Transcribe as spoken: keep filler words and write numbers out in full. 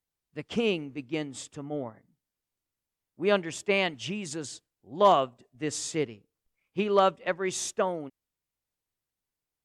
the king begins to mourn. We understand Jesus loved this city. He loved every stone.